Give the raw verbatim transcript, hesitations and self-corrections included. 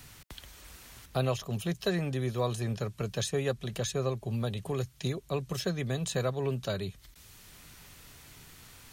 En els conflictes individuals d'interpretació i aplicació del conveni col·lectiu, el procediment serà voluntari.